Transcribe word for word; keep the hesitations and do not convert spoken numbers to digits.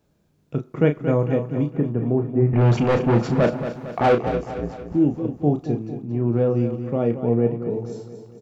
A crackdown had weakened the most dangerous networks, but I S has proved a potent new rallying cry for radicals.